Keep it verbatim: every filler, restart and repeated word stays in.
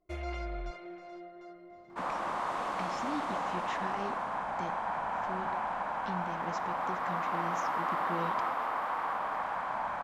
Actually, if you try that food in their respective countries, will be great.